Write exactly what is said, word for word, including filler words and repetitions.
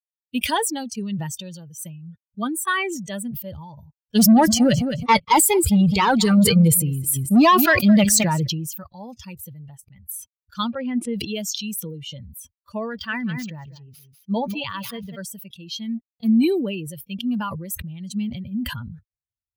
Because no two investors are the same, one size doesn't fit all. There's more, There's more to, it. to it. At S and P Dow Jones Indices, we offer index strategies for all types of investments, comprehensive E S G solutions, core retirement strategies, multi-asset diversification, and new ways of thinking about risk management and income.